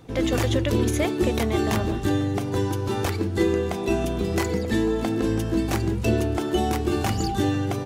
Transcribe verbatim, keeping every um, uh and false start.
এটা ছোট ছোট পিসে কেটে নিতে হবে।